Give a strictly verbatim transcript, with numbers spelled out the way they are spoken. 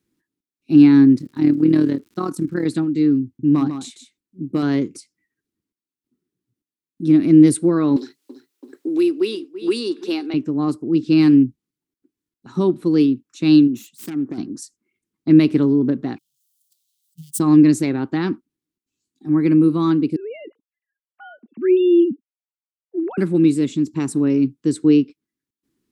And I, we know that thoughts and prayers don't do much, much, but, you know, in this world, we, we, we, we can't make the laws, but we can hopefully change some things and make it a little bit better. That's all I'm going to say about that. And we're going to move on because we had three wonderful musicians pass away this week.